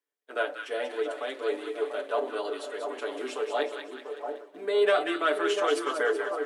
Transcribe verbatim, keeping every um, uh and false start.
And that jangly, twangly, you get that double melody string, which I usually like, may not be my first choice for Fairfair.